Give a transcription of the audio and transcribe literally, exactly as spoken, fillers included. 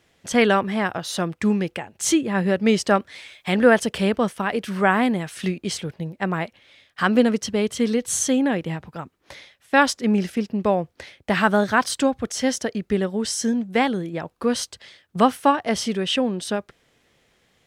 taler om her, og som du med garanti har hørt mest om, han blev altså kapret fra et Ryanair-fly i slutningen af maj. Ham vender vi tilbage til lidt senere i det her program. Først Emil Filtenborg. Der har været ret store protester i Belarus siden valget i august. Hvorfor er situationen så